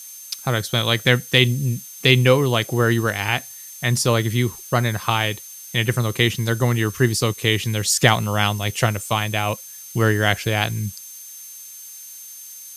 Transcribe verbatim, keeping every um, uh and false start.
how to explain it? Like they they they know like where you were at, and so like if you run and hide in a different location, they're going to your previous location. They're scouting around, like trying to find out where you're actually at. And